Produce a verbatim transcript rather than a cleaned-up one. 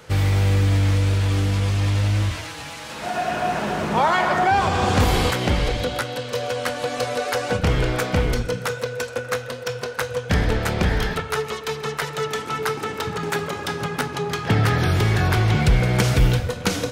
All right, let's go.